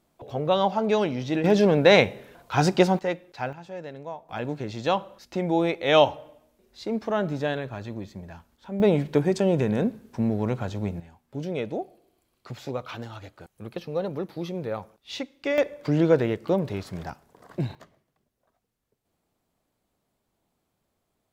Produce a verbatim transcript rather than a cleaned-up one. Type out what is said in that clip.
건강한 환경을 유지를 해주는데 가습기 선택 잘 하셔야 되는 거 알고 계시죠? 스팀보이 에어 심플한 디자인을 가지고 있습니다. 삼백육십 도 회전이 되는 분무구를 가지고 있네요. 도중에도 급수가 가능하게끔 이렇게 중간에 물 부으시면 돼요. 쉽게 분리가 되게끔 되어 있습니다.